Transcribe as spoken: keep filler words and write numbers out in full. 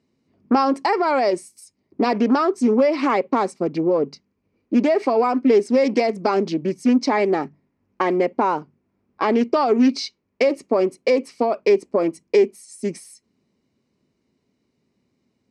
Mount Everest na di mountain wey high pass for di world. E dey for one place wey get boundary between China and Nepal, and e tall reach eight point eight four eight point eight six